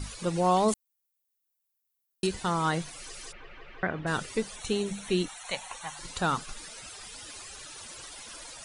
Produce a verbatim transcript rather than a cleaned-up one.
The walls are feet high, are about fifteen feet thick at the top.